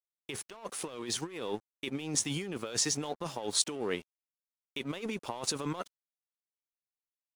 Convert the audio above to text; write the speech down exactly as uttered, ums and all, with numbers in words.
If Darkflow is real, it means the universe is not the whole story. It may be part of a much